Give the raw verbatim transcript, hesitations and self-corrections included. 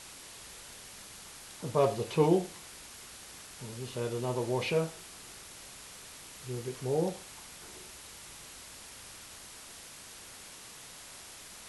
above the tool. I'll just add another washer, do a bit more.